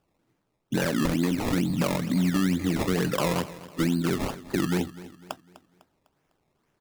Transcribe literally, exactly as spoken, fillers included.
That man was not eating his head off in the table.